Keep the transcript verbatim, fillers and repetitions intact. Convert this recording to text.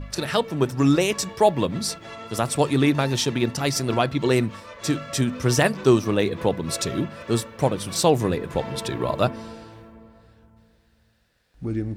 It's going to help them with related problems, because that's what your lead magnet should be, enticing the right people in to, to present those related problems to. Those products would solve related problems to, rather. William